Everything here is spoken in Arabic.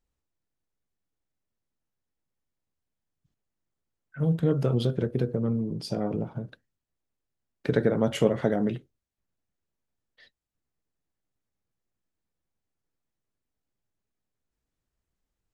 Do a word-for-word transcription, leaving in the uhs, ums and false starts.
ممكن أبدأ مذاكرة كده كمان ساعة ولا حاجة. كده كده ما عادش ورايا حاجة أعملها.